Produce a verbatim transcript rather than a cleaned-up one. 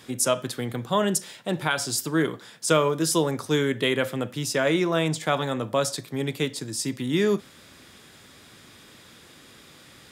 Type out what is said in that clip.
heats up between components and passes through. So this will include data from the P C I E lanes traveling on the bus to communicate to the C P U.